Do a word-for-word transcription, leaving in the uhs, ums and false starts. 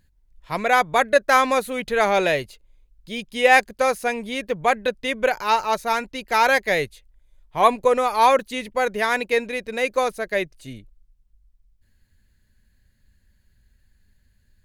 हमरा बड्ड तामस उठि रहल अछि कि किएक तँ सङ्गीत बड्ड तीव्र आ अशान्तिकारक अछि। हम कोनो आओर चीज पर ध्यान केन्द्रित नहि कऽ सकैत छी।